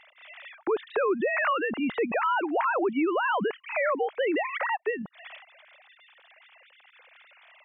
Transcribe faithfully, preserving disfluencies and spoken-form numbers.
was so down and he said, God, why would you allow this terrible thing to happen?